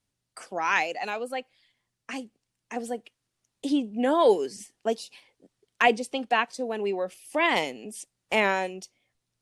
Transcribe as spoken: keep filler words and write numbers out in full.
cried. And I was like, I, I was like, he knows. Like, I just think back to when we were friends and